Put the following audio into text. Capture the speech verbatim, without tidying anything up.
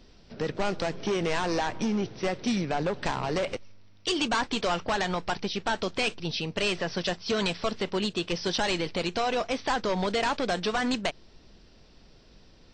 Per quanto attiene alla iniziativa locale, il dibattito al quale hanno partecipato tecnici, imprese, associazioni e forze politiche e sociali del territorio è stato moderato da Giovanni Be.